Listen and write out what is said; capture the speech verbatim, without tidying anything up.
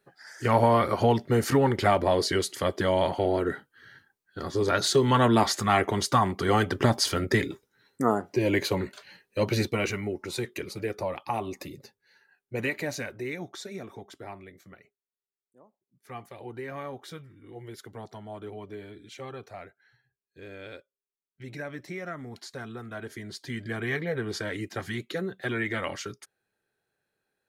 Jag har hållit mig från Clubhouse just för att jag har, alltså så här, summan av lasten är konstant och jag har inte plats för en till. Nej. Det är liksom, jag har precis börjat köra motorcykel så det tar all tid. Men det kan jag säga, det är också elchocksbehandling för mig. Ja. Framför, och det har jag också, om vi ska prata om A D H D-köret här. Eh, vi graviterar mot ställen där det finns tydliga regler, det vill säga i trafiken eller i garaget.